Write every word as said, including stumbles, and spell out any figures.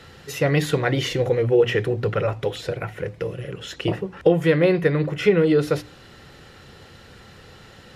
sia messo malissimo come voce, tutto per la tosse e il raffreddore, lo schifo. Ovviamente non cucino io stasera.